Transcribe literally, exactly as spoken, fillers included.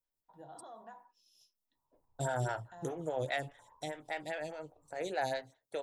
gỡ hơn đó. À, À, đúng rồi em em em em em, em cũng thấy là chỗ